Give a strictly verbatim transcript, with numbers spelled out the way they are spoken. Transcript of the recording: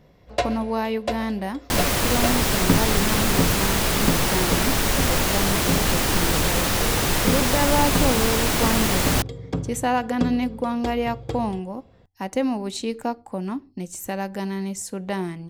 Kono bwa Uganda kilomiita oludda lwakyo olw'obugwanjuba kisalagana n'eggwanga lya Congo ate mu bukiikakkono ne kisalagana ne Sudan.